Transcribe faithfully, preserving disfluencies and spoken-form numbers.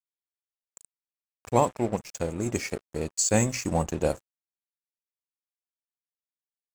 Clark launched her leadership bid saying she wanted a